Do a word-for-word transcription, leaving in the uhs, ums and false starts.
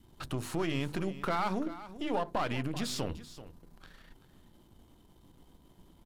Tu foi entre o carro e o aparelho de som.